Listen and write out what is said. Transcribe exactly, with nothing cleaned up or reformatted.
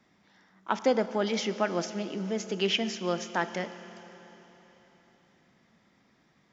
After the police report was made, investigations were started.